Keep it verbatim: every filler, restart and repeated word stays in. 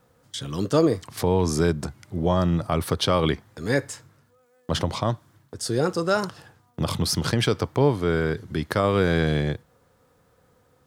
שלום תומי. פור זד וואן אלפא צ'ארלי. אמת. מה שלומך? מצוין, תודה. אנחנו שמחים שאתה פה, ובעיקר